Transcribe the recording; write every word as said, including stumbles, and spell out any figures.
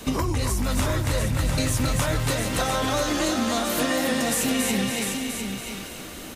It's my birthday, it's my birthday, all in my fantasy.